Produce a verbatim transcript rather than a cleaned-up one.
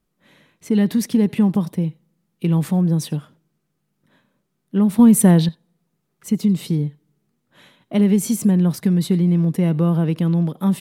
C'est là tout ce qu'il a pu emporter. Et l'enfant, bien sûr. L'enfant est sage. C'est une fille. Elle avait six semaines lorsque M. Lynn est monté à bord avec un nombre infini